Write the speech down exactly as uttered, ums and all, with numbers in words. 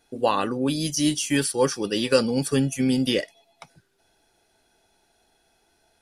瓦卢伊基区所属的一个农村居民点。